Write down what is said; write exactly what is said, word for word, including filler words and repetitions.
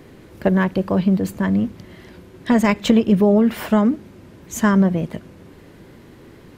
Carnatic or Hindustani, has actually evolved from Samaveda.